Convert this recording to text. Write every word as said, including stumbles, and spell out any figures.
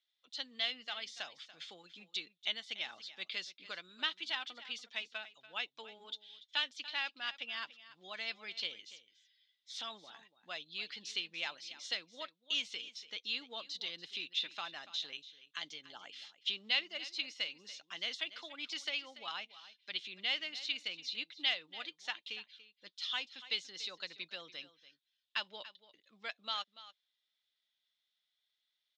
to know thyself before you do anything else, because you've got to map it out on a piece of paper, a whiteboard, fancy cloud mapping app, whatever it is, somewhere where you can see reality. So what is it that you want to do in the future financially and in life? If you know those two things, I know it's very corny to say your why, but if you know those two things, you can know what exactly the type of business you're going to be building and what market